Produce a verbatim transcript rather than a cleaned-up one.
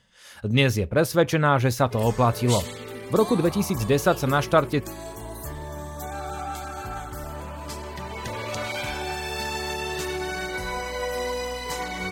Dnes je presvedčená, že sa to oplatilo. V roku dvetisícdesať sa na štarte